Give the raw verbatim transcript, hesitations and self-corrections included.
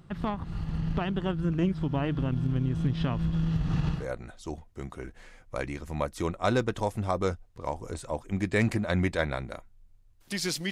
Einfach beim Bremsen links vorbeibremsen, wenn ihr es nicht schafft. Werden, so Bünkel. Weil die Reformation alle betroffen habe, brauche es auch im Gedenken ein Miteinander. Dieses